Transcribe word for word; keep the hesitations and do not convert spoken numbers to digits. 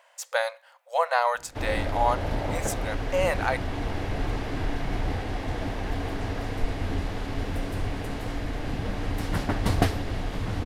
spend one hour today on Instagram, and I